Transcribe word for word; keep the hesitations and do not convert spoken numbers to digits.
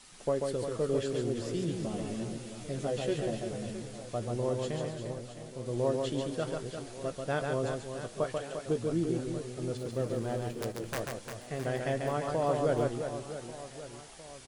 quite so courteously received by him as I should have been by the Lord Chancellor or the Lord Chief Justice, but that was a quite good breeding from the suburban magistrate's part, and I had my clause ready